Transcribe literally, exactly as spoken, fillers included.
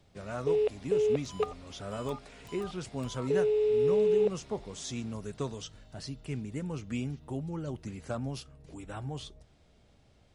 Ganado que Dios mismo nos ha dado es responsabilidad no de unos pocos, sino de todos. Así que miremos bien cómo la utilizamos, cuidamos